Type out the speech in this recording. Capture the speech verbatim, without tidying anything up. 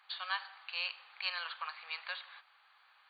personas que tienen los conocimientos